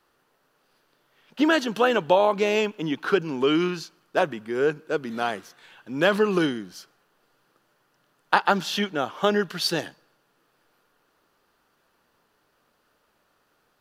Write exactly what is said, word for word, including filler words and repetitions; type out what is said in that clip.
Can you imagine playing a ball game and you couldn't lose? That'd be good. That'd be nice. Never lose. I, I'm shooting one hundred percent.